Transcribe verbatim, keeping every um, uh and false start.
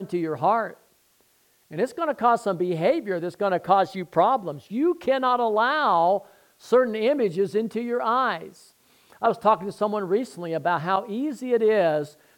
into your heart. And it's going to cause some behavior that's going to cause you problems. You cannot allow certain images into your eyes. I was talking to someone recently about how easy it is